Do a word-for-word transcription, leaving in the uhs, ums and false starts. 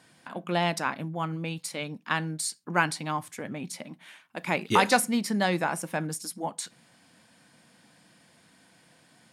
or glared at in one meeting and ranting after a meeting. Okay, yes. I just need to know that as a feminist as what